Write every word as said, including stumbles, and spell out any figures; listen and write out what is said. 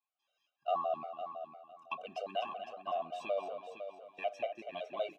Um, up until now, um, so that's hectic and that's life.